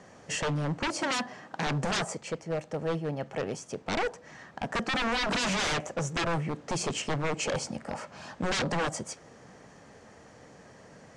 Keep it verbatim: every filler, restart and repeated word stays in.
решением Путина двадцать четвёртого июня провести парад, который не угрожает здоровью тысяч его участников, но двадцать